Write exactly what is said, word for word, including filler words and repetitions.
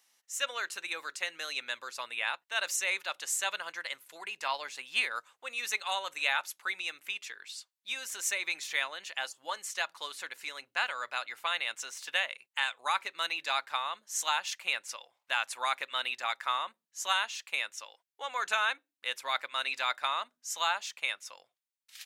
Similar to the over ten million members on the app that have saved up to seven hundred forty dollars a year when using all of the app's premium features. Use the Savings Challenge as one step closer to feeling better about your finances today at rocketmoney.com slash cancel. That's rocketmoney.com slash cancel. One more time, it's rocketmoney.com slash cancel.